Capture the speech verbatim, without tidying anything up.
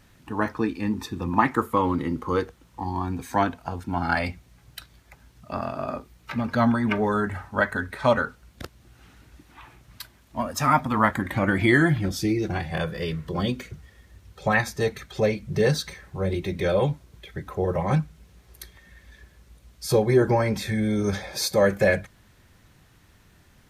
directly into the microphone input on the front of my uh, Montgomery Ward record cutter. On the top of the record cutter here, you'll see that I have a blank plastic plate disc ready to go to record on. So we are going to start that